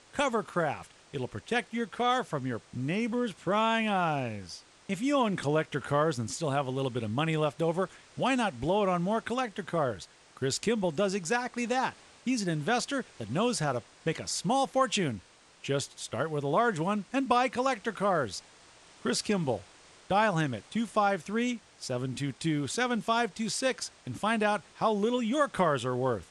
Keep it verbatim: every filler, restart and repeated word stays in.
Covercraft. It'll protect your car from your neighbor's prying eyes. If you own collector cars and still have a little bit of money left over, why not blow it on more collector cars? Chris Kimball does exactly that. He's an investor that knows how to make a small fortune. Just start with a large one and buy collector cars. Chris Kimball. Dial him at two five three, seven two two, seven five two six and find out how little your cars are worth.